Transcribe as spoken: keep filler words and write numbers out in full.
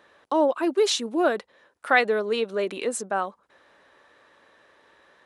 "Oh, I wish you would," cried the relieved Lady Isabel.